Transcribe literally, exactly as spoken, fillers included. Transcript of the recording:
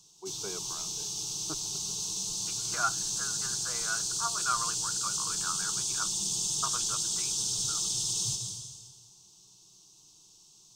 we stay up around eight. Yeah, I was going to say, uh, it's probably not really worth going all the way down there, but you have other stuff to do.